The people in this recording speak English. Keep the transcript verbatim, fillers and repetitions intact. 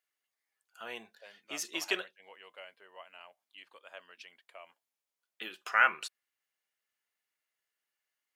I mean, then he's he's going to what you're going through right now. You've got the hemorrhaging to come. It was prams.